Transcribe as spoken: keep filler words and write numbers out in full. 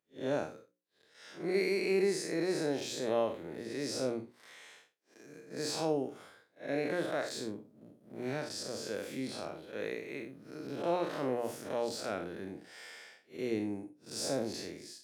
Yeah, it is. It is an interesting argument. It is um this whole, and it goes back to, we have discussed it a few times. It, it, the law coming off the gold standard in in the seventies